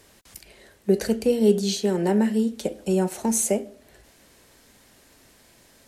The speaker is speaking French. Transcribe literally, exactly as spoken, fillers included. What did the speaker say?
Le traité est rédigé en amharique et en français.